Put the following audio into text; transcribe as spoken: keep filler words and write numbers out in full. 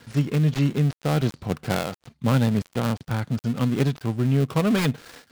the Energy Insiders podcast. My name is Giles Parkinson. I'm the editor of Renew Economy, and